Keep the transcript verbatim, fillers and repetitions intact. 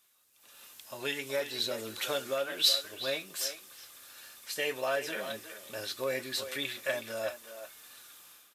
The leading edges of the twin rudders, the wings, stabilizer, and let's go ahead and do some pre and uh,